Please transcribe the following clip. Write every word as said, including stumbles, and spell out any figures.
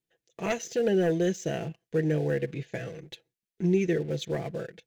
Austin and Alyssa were nowhere to be found. Neither was Robert.